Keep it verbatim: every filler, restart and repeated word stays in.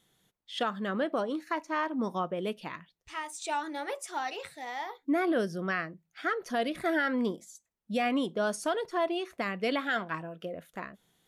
شاهنامه با این خطر مقابله کرد. پس شاهنامه تاریخه؟ نه لزوماً، هم تاریخ هم نیست. یعنی داستان و تاریخ در دل هم قرار گرفتن.